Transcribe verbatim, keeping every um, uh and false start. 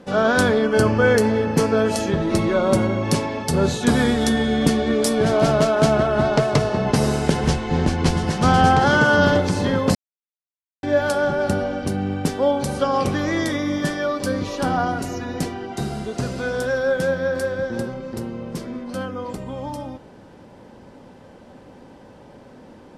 Ai, meu peito das tiria, das tiria. Mas se um dia, um só dia eu deixasse de te ver na loucura.